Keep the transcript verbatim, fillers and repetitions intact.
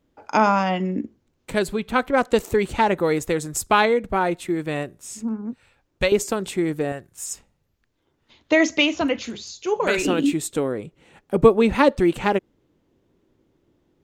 on... Because we talked about the three categories. There's inspired by true events, mm-hmm. based on true events. There's based on a true story. Based on a true story. But we've had three categories.